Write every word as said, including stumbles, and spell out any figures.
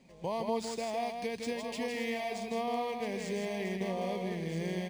ما مستحق تکی از نان زینبی